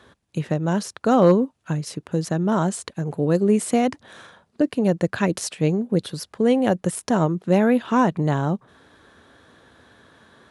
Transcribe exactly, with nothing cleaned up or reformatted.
If I must go, I suppose I must, Uncle Wiggily said, looking at the kite string, which was pulling at the stump very hard now.